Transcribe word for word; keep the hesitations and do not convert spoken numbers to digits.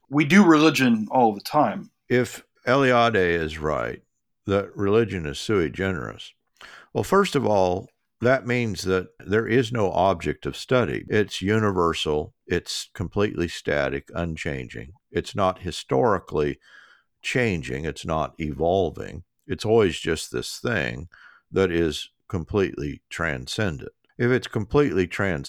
we do religion all the time. If Eliade is right, that religion is sui generis, well, first of all, that means that there is no object of study. It's universal. It's completely static, unchanging. It's not historically changing. It's not evolving. It's always just this thing that is completely transcendent. If it's completely transcendent,